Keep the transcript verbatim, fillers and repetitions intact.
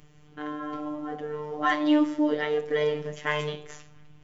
Uh, I don't know. What new food are you planning to try next?